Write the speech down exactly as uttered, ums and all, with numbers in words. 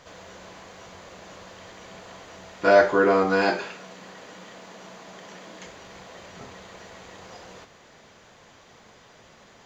backward on that.